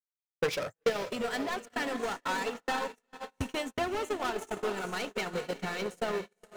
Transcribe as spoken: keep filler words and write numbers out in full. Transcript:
For sure. So, you know, and that's kind of what I felt, because there was a lot of stuff going on in my family at the time, so